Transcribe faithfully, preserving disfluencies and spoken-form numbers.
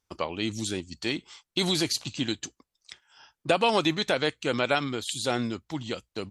parler, vous inviter et vous expliquer le tout. D'abord, on débute avec Madame Suzanne Pouliot.